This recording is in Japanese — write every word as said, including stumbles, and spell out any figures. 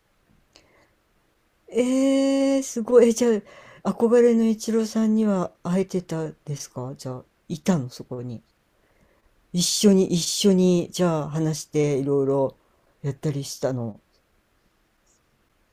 えー、すごい。え、じゃあ、憧れのイチローさんには会えてたですか？じゃあ、いたの、そこに。一緒に、一緒に、じゃあ、話して、いろいろやったりしたの。